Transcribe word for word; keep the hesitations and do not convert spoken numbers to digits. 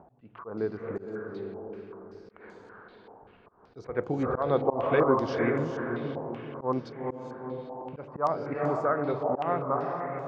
die Quelle des Lebens. Das hat der Puritaner John Flavel geschrieben. Und das Jahr, ich muss sagen, das Jahr nach